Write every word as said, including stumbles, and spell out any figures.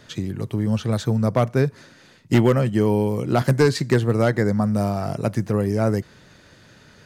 Sí, lo tuvimos en la segunda parte. Y bueno, yo la gente sí que es verdad que demanda la titularidad de